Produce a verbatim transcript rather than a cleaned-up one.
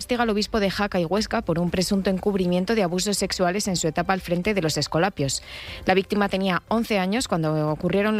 Investiga al obispo de Jaca y Huesca por un presunto encubrimiento de abusos sexuales en su etapa al frente de los Escolapios. La víctima tenía once años cuando ocurrieron